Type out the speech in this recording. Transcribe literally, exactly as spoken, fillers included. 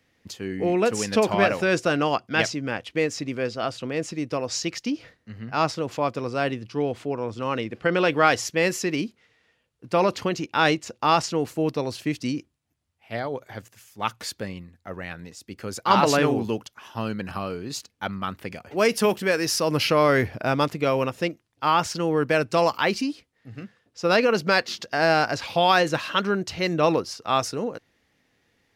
to, well, let's to win the talk title. About Thursday night. Massive yep. match. Man City versus Arsenal. Man City one dollar sixty. Mm-hmm. Arsenal five dollars eighty. The draw four dollars ninety. The Premier League race. Man City one dollar twenty-eight. Arsenal four dollars fifty. How have the flux been around this? Because Arsenal looked home and hosed a month ago. We talked about this on the show a month ago, and I think Arsenal were about one dollar eighty. Mm-hmm. So they got us matched uh, as high as one hundred ten dollars, Arsenal.